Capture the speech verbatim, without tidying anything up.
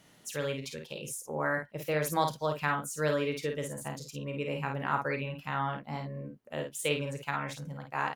it's related to a case. Or if there's multiple accounts related to a business entity, maybe they have an operating account and a savings account or something like that.